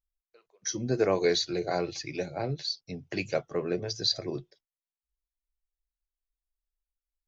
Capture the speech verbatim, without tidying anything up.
El consum de drogues legals i il·legals implica problemes de salut.